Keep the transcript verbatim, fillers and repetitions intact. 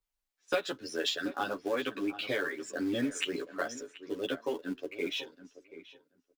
Such a position unavoidably carries immensely oppressive political implications.